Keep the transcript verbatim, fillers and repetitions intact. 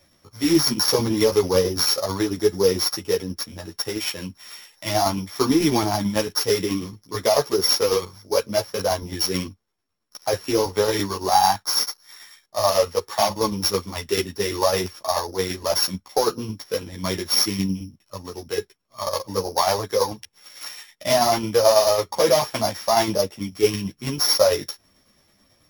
these and so many other ways are really good ways to get into meditation. And for me, when I'm meditating, regardless of what method I'm using, I feel very relaxed. Uh, the problems of my day-to-day life are way less important than they might have seemed a little bit, uh, a little while ago. And uh, quite often I find I can gain insight